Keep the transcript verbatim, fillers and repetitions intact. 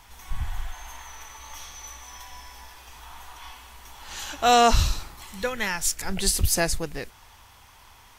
Ugh, don't ask. I'm just obsessed with it.